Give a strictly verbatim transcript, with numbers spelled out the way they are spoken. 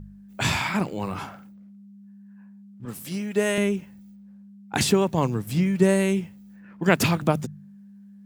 I don't want to. Review day. I show up on review day. We're going to talk about the